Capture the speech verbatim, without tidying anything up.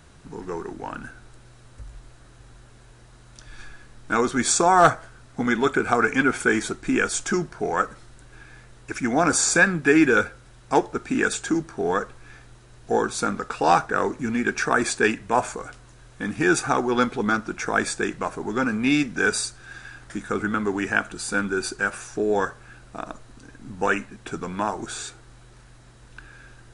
We'll go to one. Now, as we saw when we looked at how to interface a P S two port, if you want to send data out the P S two port or send the clock out, you need a tri-state buffer. And here's how we'll implement the tri-state buffer. We're going to need this because, remember, we have to send this F four uh, byte to the mouse.